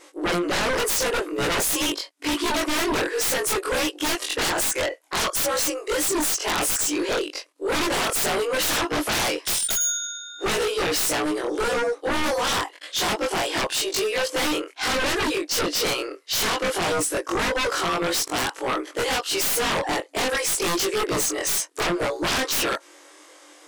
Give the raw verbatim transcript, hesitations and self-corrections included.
Window instead of middle seat? Picking a vendor who sends a great gift basket? Outsourcing business tasks you hate? What about selling with Shopify? Whether you're selling a little or a lot, Shopify helps you do your thing, however you cha-ching. Shopify is the global commerce platform that helps you sell at every stage of your business, from the launch your